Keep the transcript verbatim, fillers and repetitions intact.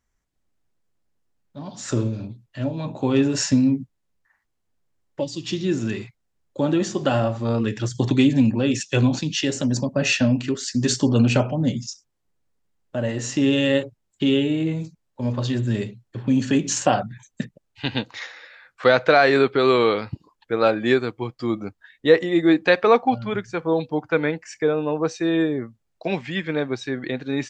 Nossa, é uma coisa assim, posso te dizer. Quando eu estudava letras português e inglês, eu não sentia essa mesma paixão que eu sinto estudando japonês. Parece que, como eu posso dizer, eu fui enfeitiçado. Foi atraído pelo, pela letra, por tudo. E, e até pela cultura que você falou um pouco também, que se querendo ou não, você convive, né? Você entra nesse